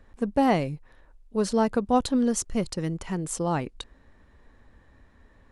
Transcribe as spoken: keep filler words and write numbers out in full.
The bay was like a bottomless pit of intense light.